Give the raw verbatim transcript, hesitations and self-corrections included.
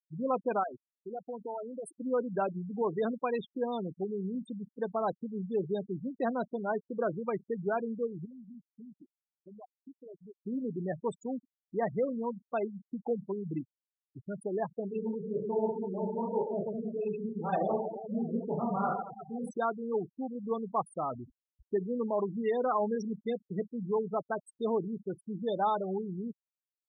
bilaterais. Ele apontou ainda as prioridades do governo para este ano, como o início dos preparativos de eventos internacionais que o Brasil vai sediar em dois mil e vinte e cinco, como a cúpula do Chile do Mercosul e a reunião dos países que compõem o BRICS. O chanceler também manifestou a opinião quanto ao conflito de Israel e o grupo Hamas, iniciado em outubro do ano passado. Segundo Mauro Vieira, ao mesmo tempo que repudiou os ataques terroristas que geraram o início